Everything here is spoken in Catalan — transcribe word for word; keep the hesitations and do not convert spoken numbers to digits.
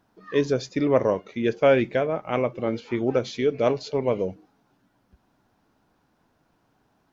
És d'estil barroc i està dedicada a la Transfiguració del Salvador.